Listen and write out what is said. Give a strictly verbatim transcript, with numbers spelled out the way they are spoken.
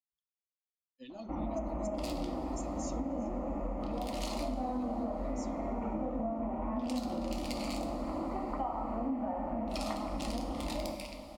El álbum está disponible en tres ediciones: